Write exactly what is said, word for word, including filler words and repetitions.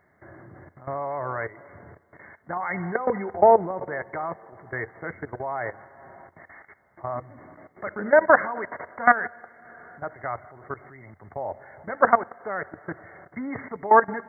All right. Now, I know you all love that gospel today, especially the wives. Um, but remember how it starts. Not the gospel, the first reading from Paul. Remember how it starts. It says, be subordinate